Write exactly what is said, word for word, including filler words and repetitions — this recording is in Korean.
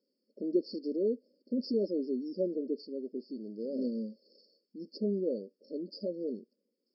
공격수들을 통칭해서 이제 이선 공격수라고 볼 수 있는데요. 네. 이청용, 권창훈,